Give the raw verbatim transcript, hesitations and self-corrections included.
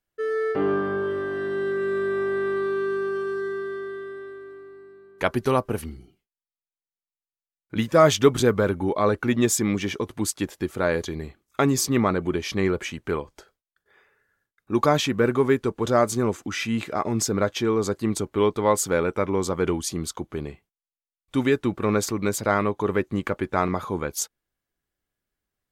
Kapitola první. Lítáš dobře, Bergu, ale klidně si můžeš odpustit ty frajeřiny. Ani s nima nebudeš nejlepší pilot. Lukáši Bergovi to pořád znělo v uších a on se mračil, zatímco pilotoval své letadlo za vedoucím skupiny. Tu větu pronesl dnes ráno korvetní kapitán Machovec.